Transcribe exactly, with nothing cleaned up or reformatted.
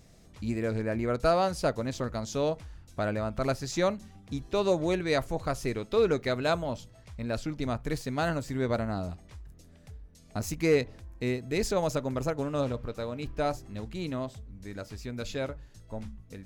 y de los de La Libertad Avanza. Con eso alcanzó para levantar la sesión y todo vuelve a foja cero. Todo lo que hablamos en las últimas tres semanas no sirve para nada. Así que eh, de eso vamos a conversar con uno de los protagonistas neuquinos de la sesión de ayer, con el